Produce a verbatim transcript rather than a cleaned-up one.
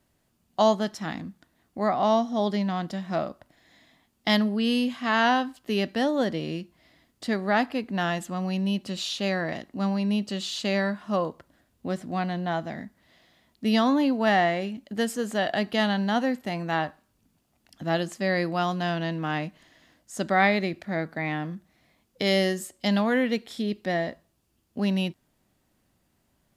all the time. We're all holding on to hope. And we have the ability to recognize when we need to share it, when we need to share hope with one another. The only way, this is a, again another thing that that is very well known in my sobriety program, is in order to keep it, we need